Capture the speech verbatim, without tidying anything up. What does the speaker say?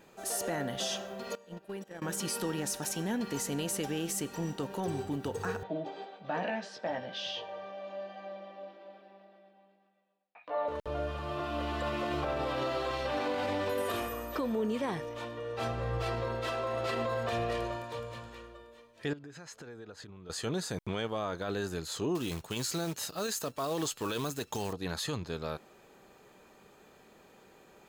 Spanish. Encuentra más historias fascinantes en sbs.com.au barra Spanish. Comunidad. El desastre de las inundaciones en Nueva Gales del Sur y en Queensland ha destapado los problemas de coordinación de la